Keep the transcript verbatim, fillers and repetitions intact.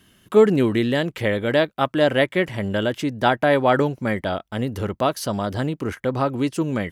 पकड निवडिल्ल्यान खेळगड्याक आपल्या रॅकेट हँडलाची दाटाय वाडोवंक मेळटा आनी धरपाक समाधानी पृष्ठभाग वेंचूंक मेळटा.